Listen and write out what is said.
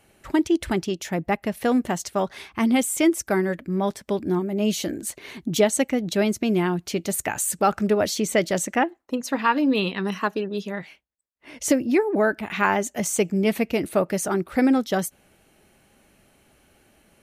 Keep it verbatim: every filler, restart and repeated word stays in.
twenty twenty Tribeca Film Festival and has since garnered multiple nominations. Jessica joins me now to discuss. Welcome to What She Said, Jessica. Thanks for having me. I'm happy to be here. So your work has a significant focus on criminal justice